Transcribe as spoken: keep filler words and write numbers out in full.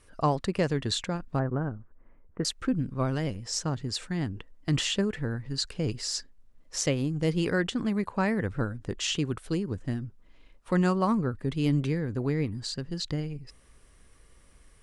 Altogether distraught by love, this prudent varlet sought his friend, and showed her his case, saying that he urgently required of her that she would flee with him, for no longer could he endure the weariness of his days.